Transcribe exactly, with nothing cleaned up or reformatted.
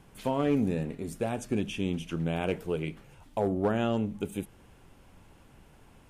find then is that's going to change dramatically around the